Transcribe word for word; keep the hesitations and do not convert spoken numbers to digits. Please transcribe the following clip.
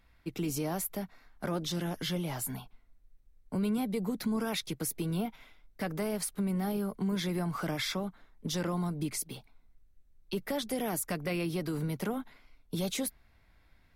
экклезиаста Роджера Желязный. У меня бегут мурашки по спине, когда я вспоминаю «Мы живем хорошо» Джерома Биксби. И каждый раз, когда я еду в метро, я чувствую